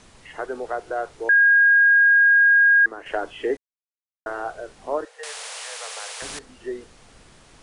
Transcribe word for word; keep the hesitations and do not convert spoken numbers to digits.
مشهد مقدس با مشهد شکل و پارک و مرکز ویژه‌ای